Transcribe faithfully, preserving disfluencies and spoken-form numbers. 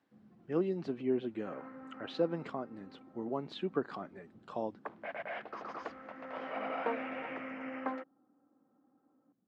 Millions of years ago, our seven continents were one supercontinent called